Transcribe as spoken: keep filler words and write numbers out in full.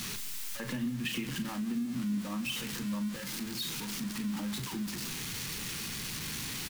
Weiterhin besteht eine Anbindung an die Bahnstrecke Bamberg-Wilsdruff mit dem Haltepunkt